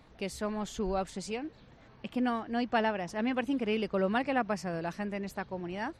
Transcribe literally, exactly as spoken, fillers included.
que somos su obsesión. Es que no, no hay palabras. A mí me parece increíble con lo mal que le ha pasado a la gente en esta comunidad.